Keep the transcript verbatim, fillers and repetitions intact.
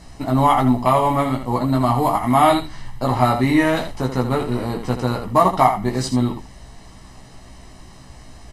أنواع المقاومة، وإنما هو أعمال إرهابية تتبرقع باسم